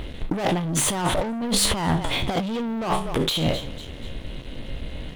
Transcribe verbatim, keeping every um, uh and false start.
Redland himself almost felt that he loved the chip.